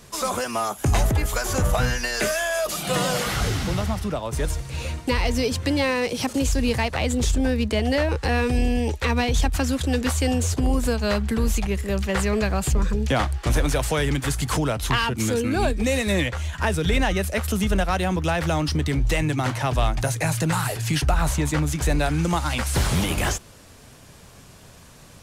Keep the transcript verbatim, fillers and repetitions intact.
Was auch immer auf die Fresse fallen ist. Und was machst du daraus jetzt? Na, also ich bin ja, ich habe nicht so die Reibeisenstimme wie Dende, ähm, aber ich habe versucht, eine bisschen smoothere, bluesigere Version daraus zu machen. Ja, sonst hätten wir uns ja auch vorher hier mit Whisky Cola zuschütten müssen. Absolut. Nee, nee, nee, nee. Also Lena, jetzt exklusiv in der Radio Hamburg Live Lounge mit dem Dendemann-Cover. Das erste Mal. Viel Spaß, hier ist Ihr Musiksender Nummer eins. Mega.